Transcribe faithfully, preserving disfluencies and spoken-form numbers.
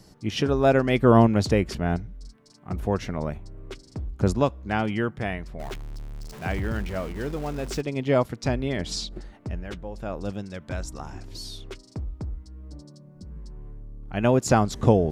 You should have let her make her own mistakes, man. Unfortunately. Because look, now you're paying for them. Now you're in jail. You're the one that's sitting in jail for ten years. And they're both out living their best lives. I know it sounds cold.